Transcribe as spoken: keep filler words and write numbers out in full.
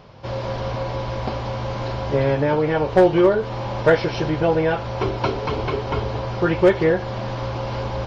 And now we have a full doer. Pressure should be building up pretty quick here.